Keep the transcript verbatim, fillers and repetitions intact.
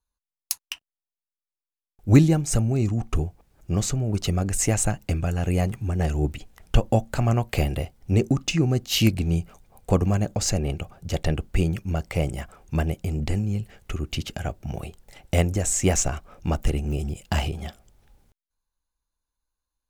William Samoei Ruto nosomo weche mag siasa e mbalariany ma Nairobi. To ok kamano kende, ne otiyo machiegni kod mane osenindo jatend piny ma Kenya mane en Daniel Toroitich Arap Moi. En ja siasa ma thiring'inyi ahinya.